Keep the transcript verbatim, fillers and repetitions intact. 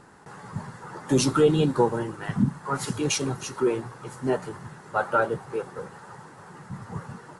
To Ukrainian government, Constitution of Ukraine is nothing but toilet paper.